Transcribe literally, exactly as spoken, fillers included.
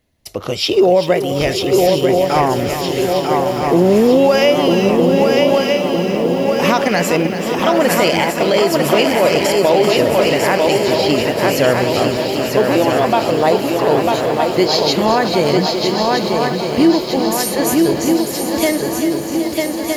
Because she already has she already um, um way way how can I say I don't want to say accolades, but way more exposure than I think that she's deserving. But we don't know about the life that's charging, charging beautiful sisters, ten, ten, ten.